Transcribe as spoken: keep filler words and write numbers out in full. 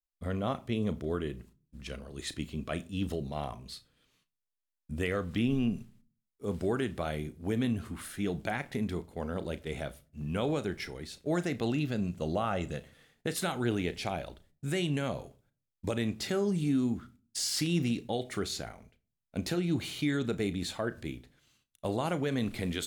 are not being aborted, generally speaking, by evil moms. They are being aborted by women who feel backed into a corner like they have no other choice, or they believe in the lie that it's not really a child. They know. But until you see the ultrasound, until you hear the baby's heartbeat, a lot of women can just